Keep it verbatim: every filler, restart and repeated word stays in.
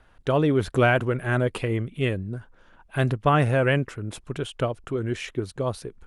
Dolly was glad when Anna came in, and by her entrance put a stop to Anushka's gossip.